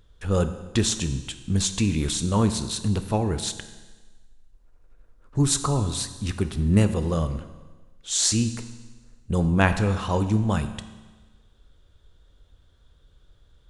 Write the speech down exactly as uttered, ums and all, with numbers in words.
heard distant, mysterious noises in the forest, whose cause you could never learn, seek no matter how you might.